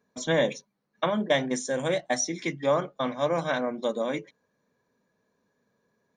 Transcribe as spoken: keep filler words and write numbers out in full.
اسمرز، همان گنگسترهای اصیل که جان آنها را حرامزادههای